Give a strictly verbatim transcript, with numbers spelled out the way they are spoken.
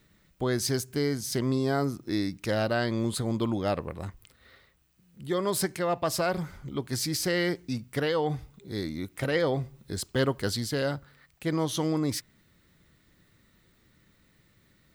pues este Semillas eh, quedara en un segundo lugar, ¿verdad? Yo no sé qué va a pasar. Lo que sí sé y creo, eh, creo, espero que así sea, que no son una izquierda.